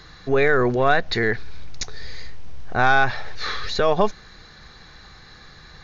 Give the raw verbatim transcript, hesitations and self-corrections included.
where or what, or uh, so hopefully